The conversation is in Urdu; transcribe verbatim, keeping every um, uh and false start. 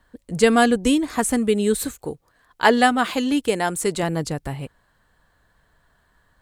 جمال الدین حسن بن یوسف کو علامہ حلی کے نام سے جانا جاتا ہے۔